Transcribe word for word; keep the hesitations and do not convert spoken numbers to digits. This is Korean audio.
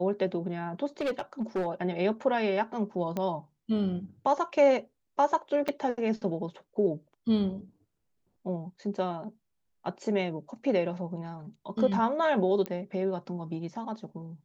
먹을 때도 그냥 토스트기에 약간 구워, 아니면 에어프라이어에 약간 구워서 음, 바삭해, 바삭 쫄깃하게 해서 먹어도 좋고, 음, 어, 진짜 아침에 뭐 커피 내려서 그냥, 어, 그 음. 다음날 먹어도 돼. 베이글 같은 거 미리 사가지고.